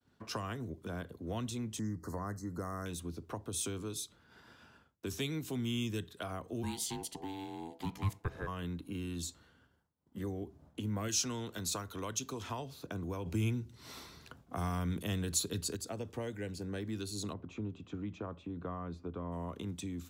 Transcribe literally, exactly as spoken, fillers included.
trying, uh, wanting to provide you guys with a proper service. The thing for me that uh, always seems to be left behind is your emotional and psychological health and well-being. Um, and it's it's it's other programs, and maybe this is an opportunity to reach out to you guys that are into